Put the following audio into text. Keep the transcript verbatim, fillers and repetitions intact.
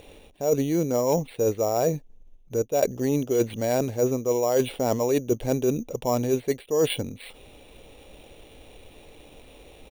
"How do you know," says I, "that that green goods man hasn't a large family dependent upon his extortions?"